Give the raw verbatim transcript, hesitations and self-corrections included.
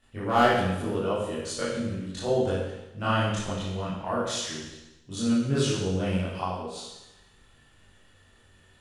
He arrived in Philadelphia expecting to be told that nine twenty-one Ark Street was in a miserable lane of hovels.